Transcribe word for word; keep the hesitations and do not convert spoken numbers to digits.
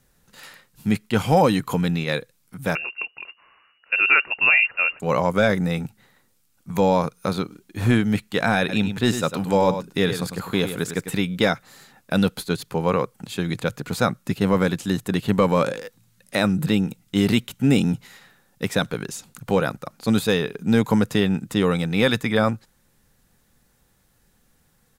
mycket har ju kommit ner vår avvägning. Vad, alltså, hur mycket är inprisat och vad är det som ska ske för att det ska trigga en uppstuds på vad då, tjugo till trettio procent. Det kan ju vara väldigt lite, det kan ju bara vara ändring i riktning exempelvis på räntan. Som du säger, nu kommer tioåringen ner lite grann.